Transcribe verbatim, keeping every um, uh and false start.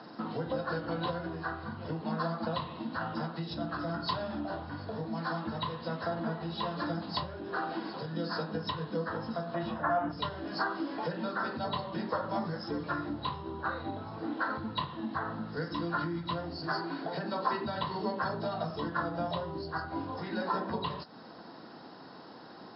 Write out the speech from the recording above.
With the devil learning, human rata, condition concern. Human rata, better condition concern. Tell you that the split up is conditional service. End up in a big up a refugee. Refugee crisis. End up in a Europe, out of Africa, the crisis. Feel like the